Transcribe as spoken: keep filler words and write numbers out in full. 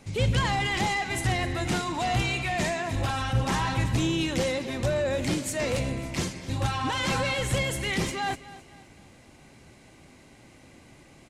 He flirted every step of the way, girl. I could feel every word he'd say. My resistance was